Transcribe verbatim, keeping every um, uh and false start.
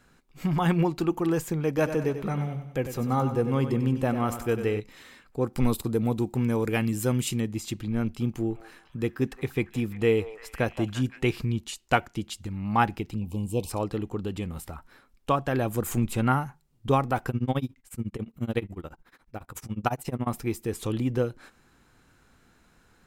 Mai mult lucrurile sunt legate de planul personal, de noi, de mintea noastră, de corpul nostru, de modul cum ne organizăm și ne disciplinăm timpul, decât efectiv de strategii, tehnici, tactici, de marketing, vânzări sau alte lucruri de genul ăsta. Toate alea vor funcționa doar dacă noi suntem în regulă, dacă fundația noastră este solidă,